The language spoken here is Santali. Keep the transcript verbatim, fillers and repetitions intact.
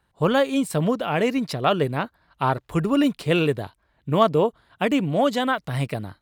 ᱦᱚᱞᱟ ᱤᱧ ᱥᱟᱹᱢᱩᱫ ᱟᱲᱮ ᱨᱤᱧ ᱪᱟᱞᱟᱣ ᱞᱮᱱᱟ ᱟᱨ ᱯᱷᱩᱴᱵᱚᱞᱤᱧ ᱠᱷᱮᱞ ᱞᱮᱫᱟ ᱾ ᱱᱚᱶᱟ ᱫᱚ ᱟᱹᱰᱤ ᱢᱚᱡ ᱟᱱᱟᱜ ᱛᱟᱦᱮᱸ ᱠᱟᱱᱟ ᱾